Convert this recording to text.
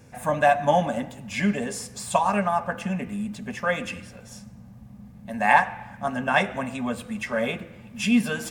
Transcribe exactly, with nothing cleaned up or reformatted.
From that moment, Judas sought an opportunity to betray Jesus. And that, on the night when he was betrayed, Jesus